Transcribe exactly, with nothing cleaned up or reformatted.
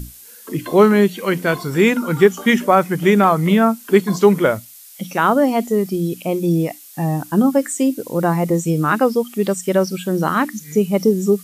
Ich freue mich, euch da zu sehen. Und jetzt viel Spaß mit Lena und mir. Licht ins Dunkle. Ich glaube, hätte die Ellie äh, Anorexie oder hätte sie Magersucht, wie das jeder so schön sagt, sie hätte so